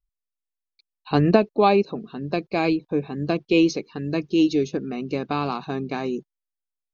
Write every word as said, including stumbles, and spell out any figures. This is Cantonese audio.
肯德龜同肯德雞去肯德基食肯德基最出名嘅巴辣香雞